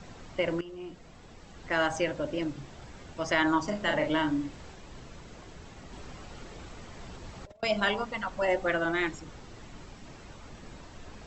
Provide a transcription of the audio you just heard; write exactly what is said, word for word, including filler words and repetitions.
termine cada cierto tiempo. O sea, no se está arreglando. O es algo que no puede perdonarse.